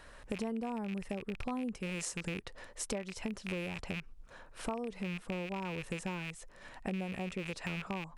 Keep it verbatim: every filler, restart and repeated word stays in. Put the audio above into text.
The gendarme, without replying to his salute, stared attentively at him, followed him for a while with his eyes, and then entered the town hall.